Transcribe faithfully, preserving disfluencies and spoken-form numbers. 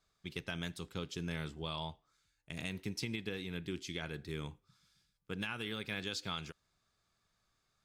We get that mental coach in there as well, and continue to, you know, do what you got to do. But now that you're looking at Jessica Andrade,